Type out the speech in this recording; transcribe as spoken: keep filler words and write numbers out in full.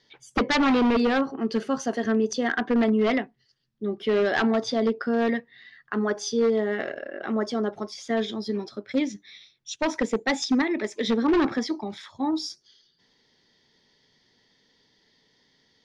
Si t'es pas dans les meilleurs, on te force à faire un métier un peu manuel. Donc, euh, à moitié à l'école, à moitié, euh, à moitié en apprentissage dans une entreprise. Je pense que c'est pas si mal parce que j'ai vraiment l'impression qu'en France,